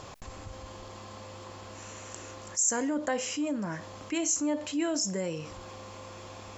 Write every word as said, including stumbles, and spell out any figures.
салют афина песня tuesday